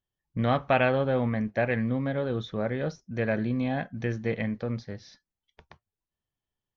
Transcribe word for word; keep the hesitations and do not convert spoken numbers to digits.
No ha parado de aumentar el número de usuarios de la línea desde entonces.